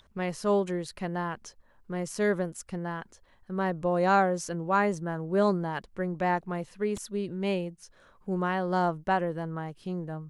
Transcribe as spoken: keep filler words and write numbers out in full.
My soldiers cannot, my servants cannot, and my boyars and wise men will not bring back my three sweet maids, whom I love better than my kingdom.